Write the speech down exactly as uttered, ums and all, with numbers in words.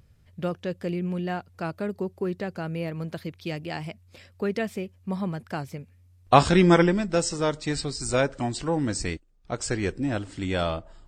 Doctor Kalimulla काकड़ को कोयटा का mayor मुंतखब किया गया है। कोयटा से मोहम्मद काजिम। आखिरी मरहले में दस हजार छह सौ से ज्यादा काउंसलरों में से अक्सरियत ने हल्फ लिया।